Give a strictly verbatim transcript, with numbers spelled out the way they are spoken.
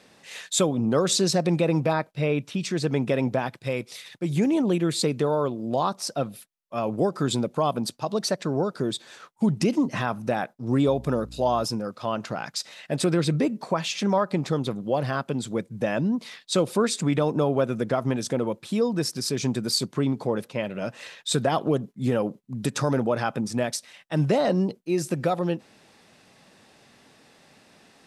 So nurses have been getting back pay, teachers have been getting back pay, but union leaders say there are lots of uh, workers in the province, public sector workers, who didn't have that reopener clause in their contracts. And so there's a big question mark in terms of what happens with them. So first, we don't know whether the government is going to appeal this decision to the Supreme Court of Canada. So that would, you know, determine what happens next. And then is the government